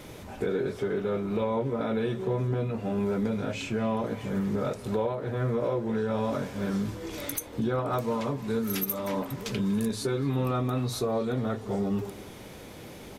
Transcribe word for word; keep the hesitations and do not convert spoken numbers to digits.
برئت إلى الله عليكم منهم ومن أشيائهم وأتباعهم وأوليائهم يا أبا عبد الله إني سلم لمن سالمكم